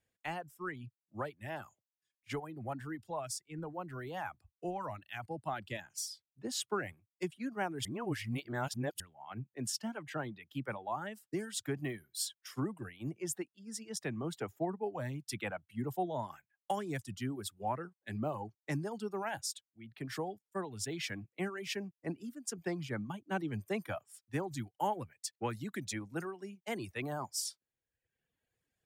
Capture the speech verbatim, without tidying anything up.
ad-free right now. Join Wondery Plus in the Wondery app or on Apple Podcasts. This spring, if you'd rather your lawn instead of trying to keep it alive, there's good news. TruGreen is the easiest and most affordable way to get a beautiful lawn. All you have to do is water and mow, and they'll do the rest. Weed control, fertilization, aeration, and even some things you might not even think of. They'll do all of it, while you can do literally anything else.